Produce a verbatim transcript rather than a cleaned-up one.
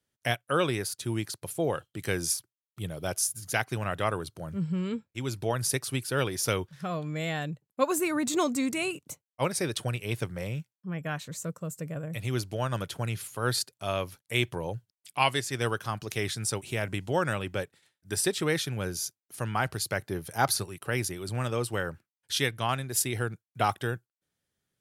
at earliest two weeks before because, you know, that's exactly when our daughter was born. Mm-hmm. He was born six weeks early. So, oh, man. What was the original due date? I want to say the twenty-eighth of May. Oh, my gosh. We're so close together. And he was born on the twenty-first of April. Obviously, there were complications, so he had to be born early. But the situation was, from my perspective, absolutely crazy. It was one of those where she had gone in to see her doctor